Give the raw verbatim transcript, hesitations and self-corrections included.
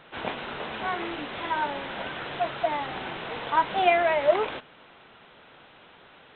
Um, uh, what's that? A arrow.